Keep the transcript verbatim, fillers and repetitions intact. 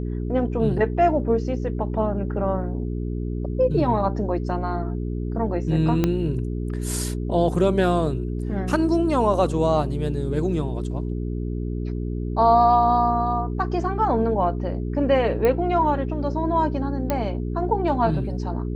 그냥 좀 음, 내빼고 볼 수 있을 법한 그런 코미디 영화 음, 같은 거 있잖아. 그런 거 있을까? 음. 어, 그러면 응. 한국 영화가 좋아? 아니면은 외국 영화가 좋아? 어, 딱히 상관없는 것 같아. 근데 외국 영화를 좀 더 선호하긴 하는데 한국 영화도 음. 괜찮아.